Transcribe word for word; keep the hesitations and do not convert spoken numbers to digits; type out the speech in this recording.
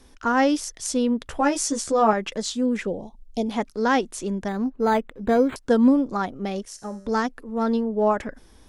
eyes seemed twice as large as usual and had lights in them like those the moonlight makes on black running water.